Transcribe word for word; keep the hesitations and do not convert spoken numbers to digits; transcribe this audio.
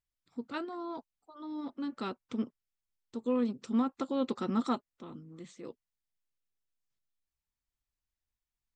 他の、この、なんか、と、ところに泊まったこととかなかったんですよ。